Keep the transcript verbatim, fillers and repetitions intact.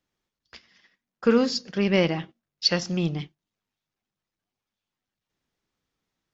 Cruz Rivera, Yasmine.